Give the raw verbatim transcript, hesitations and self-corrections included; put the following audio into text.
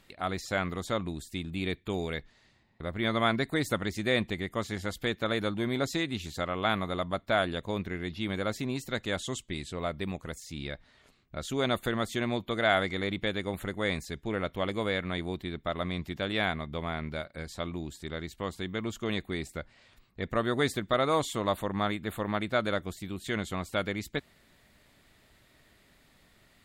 Alessandro Sallusti, il direttore. La prima domanda è questa, Presidente: che cosa si aspetta lei dal duemilasedici? Sarà l'anno della battaglia contro il regime della sinistra che ha sospeso la democrazia. La sua è un'affermazione molto grave che lei ripete con frequenza, eppure l'attuale governo ha i voti del Parlamento italiano, domanda eh, Sallusti. La risposta di Berlusconi è questa: è proprio questo il paradosso, la formali- le formalità della Costituzione sono state rispettate.